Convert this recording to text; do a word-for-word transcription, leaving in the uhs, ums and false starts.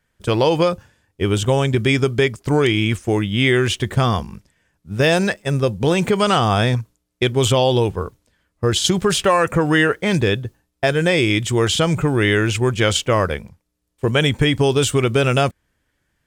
To Lova, it was going to be the big three for years to come. Then, in the blink of an eye, it was all over. Her superstar career ended at an age where some careers were just starting. For many people, this would have been enough